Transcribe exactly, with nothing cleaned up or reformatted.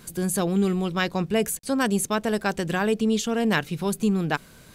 Însă unul mult mai complex, zona din spatele Catedralei Timișorene ar fi fost inundată.